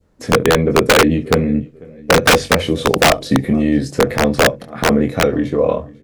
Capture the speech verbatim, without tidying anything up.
at the end of the day, you can there's special sort of apps you can use to count up how many calories you are